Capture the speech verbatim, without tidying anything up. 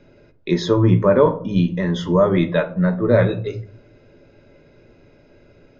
Es ovíparo y, en su hábitat natural, es